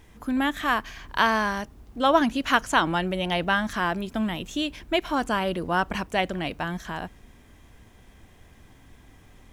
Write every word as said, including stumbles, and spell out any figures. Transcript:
คุณมากค่ะระหว่างที่พักสามวันเป็นยังไงบ้างคะมีตรงไหนที่ไม่พอใจหรือว่าประทับใจตรงไหนบ้างคะ